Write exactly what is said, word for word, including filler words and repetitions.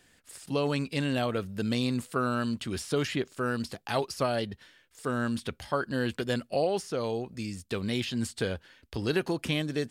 flowing in and out of the main firm to associate firms to outside firms to partners, but then also these donations to political candidates